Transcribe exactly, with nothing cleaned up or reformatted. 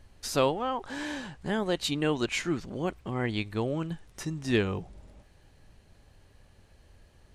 So, well, now that you know the truth, what are you going to do?